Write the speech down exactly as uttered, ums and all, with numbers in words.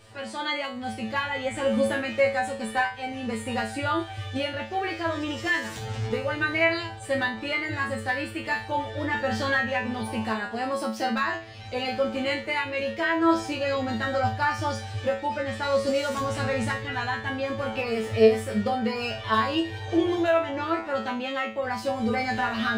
Persona diagnosticada, y es justamente el caso que está en investigación y en República Dominicana. De igual manera se mantienen las estadísticas con una persona diagnosticada. Podemos observar en el continente americano siguen aumentando los casos, preocupa en Estados Unidos. Vamos a revisar Canadá también porque es, es donde hay un número menor, pero también hay población hondureña trabajando.